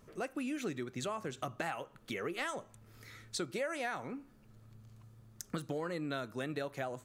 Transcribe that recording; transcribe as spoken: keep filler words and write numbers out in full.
like we usually do with these authors, about Gary Allen. So Gary Allen was born in uh, Glendale, California.